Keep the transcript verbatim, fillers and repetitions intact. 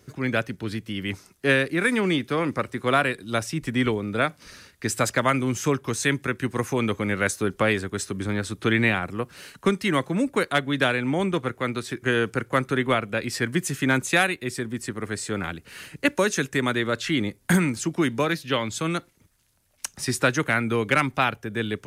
alcuni dati positivi. Eh, il Regno Unito, in particolare la City di Londra, che sta scavando un solco sempre più profondo con il resto del paese, questo bisogna sottolinearlo, continua comunque a guidare il mondo per quanto, si, eh, per quanto riguarda i servizi finanziari e i servizi professionali. E poi c'è il tema dei vaccini, su cui Boris Johnson si sta giocando gran parte delle